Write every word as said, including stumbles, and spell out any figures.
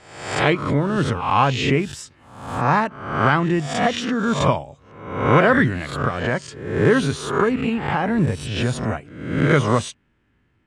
Tight corners or odd shapes, flat, rounded, textured, or tall. Whatever your next project, there's a spray paint pattern that's just right. Because rust